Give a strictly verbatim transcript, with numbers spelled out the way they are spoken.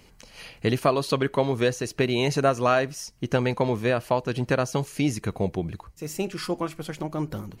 Ele falou sobre como vê essa experiência das lives e também como vê a falta de interação física com o público. Você sente o show quando as pessoas estão cantando.